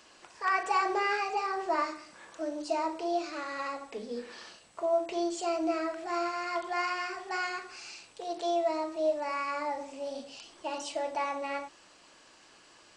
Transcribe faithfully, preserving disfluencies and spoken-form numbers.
Adamadawa, Punjabi happy, Kupishana va va va, Vidiva viva vi, Yashodana.